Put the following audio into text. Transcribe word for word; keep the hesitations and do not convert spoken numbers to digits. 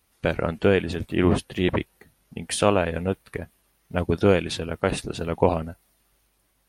Viper on tõeliselt ilus triibik ning sale ja nõtke, nagu tõelisele kastlasele kohane.